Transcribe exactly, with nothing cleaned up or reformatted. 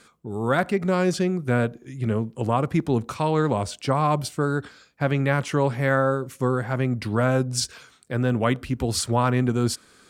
recognizing that, you know, a lot of people of color lost jobs for having natural hair, for having dreads, and then white people swan into those